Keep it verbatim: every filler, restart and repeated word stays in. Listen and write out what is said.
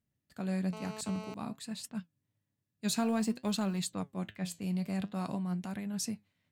jotka löydät jakson kuvauksesta. Jos haluaisit osallistua podcastiin ja kertoa oman tarinasi,